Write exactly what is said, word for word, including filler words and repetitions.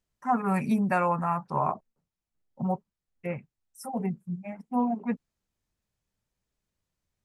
多分いいんだろうなとは思って、そうですね。小学